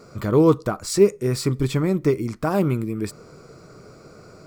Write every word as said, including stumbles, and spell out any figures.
bancarotta, se eh, semplicemente il timing di investimento